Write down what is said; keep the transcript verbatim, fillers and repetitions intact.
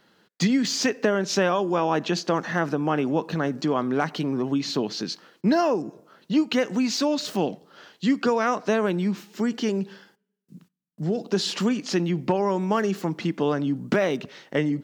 Do you sit there and say, oh, well, I just don't have the money. What can I do? I'm lacking the resources. No, you get resourceful. You go out there and you freaking walk the streets and you borrow money from people and you beg and you